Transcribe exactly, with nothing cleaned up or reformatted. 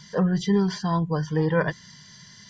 The original song was later